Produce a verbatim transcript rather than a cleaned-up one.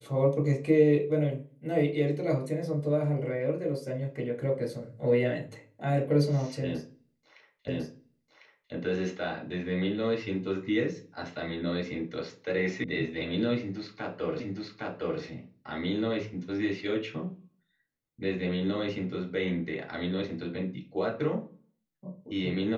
Por favor, porque es que, bueno, no, y, y ahorita las opciones son todas alrededor de los años que yo creo que son, obviamente. A ver, ¿cuáles son las Sí, opciones? sí. Entonces está desde mil novecientos diez hasta mil novecientos trece, desde mil novecientos catorce a mil novecientos dieciocho, desde mil novecientos veinte a mil novecientos veinticuatro y de